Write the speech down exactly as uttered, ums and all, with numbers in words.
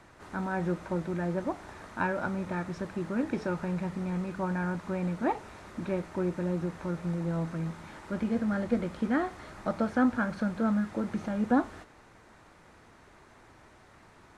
আমাৰ যোগফলটো ওলাই যাব আৰু আমি তাৰ পিছত কি কৰিম পিছৰ সংখ্যাখিনি আমি কৰ্নাৰত গৈ এনেকৈ ড্ৰেগ কৰি পেলাই যোগফলখিনি দিব পাৰিম গতিকে তোমালোকে দেখিলা অটোসাম ফাংচনটো আমি ক'ত বিচাৰি পাম